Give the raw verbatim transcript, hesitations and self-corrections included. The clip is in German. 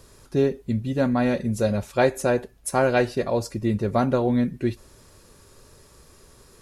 im Biedermeier in seiner Freizeit zahlreiche ausgedehnte Wanderungen durch